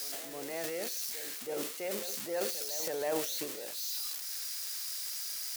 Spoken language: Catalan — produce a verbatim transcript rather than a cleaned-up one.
monedes del temps dels selèucides.